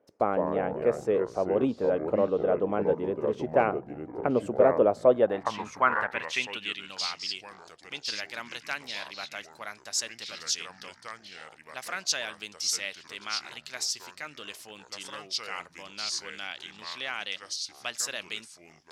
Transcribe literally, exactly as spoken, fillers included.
Spagna, anche se favorite dal crollo della domanda di elettricità, hanno superato la soglia del cinquanta per cento di rinnovabili, mentre la Gran Bretagna è arrivata al quarantasette per cento. La Francia è al ventisette per cento, ma riclassificando le fonti low carbon con il nucleare balzerebbe in